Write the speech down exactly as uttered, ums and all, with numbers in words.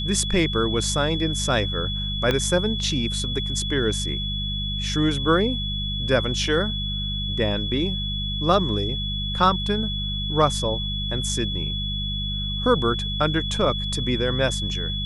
This paper was signed in cipher by the seven chiefs of the conspiracy: Shrewsbury, Devonshire, Danby, Lumley, Compton, Russell, and Sidney. Herbert undertook to be their messenger.